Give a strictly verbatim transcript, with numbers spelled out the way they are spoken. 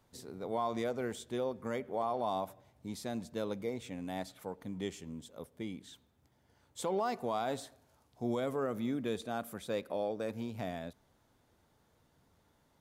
While the other is still a great while off, he sends delegation and asks for conditions of peace. So likewise, whoever of you does not forsake all that he has,